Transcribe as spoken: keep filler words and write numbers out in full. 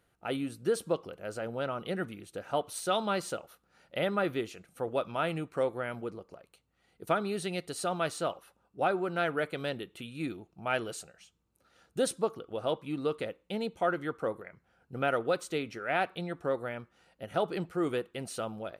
I used this booklet as I went on interviews to help sell myself and my vision for what my new program would look like. If I'm using it to sell myself, why wouldn't I recommend it to you, my listeners? This booklet will help you look at any part of your program, no matter what stage you're at in your program, and help improve it in some way.